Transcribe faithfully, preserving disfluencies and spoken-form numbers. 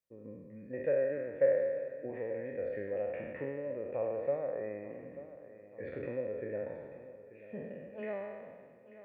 l'état est fait aujourd'hui, parce que voilà, tout, tout le monde parle de ça, et est-ce que tout le monde le fait bien? Non.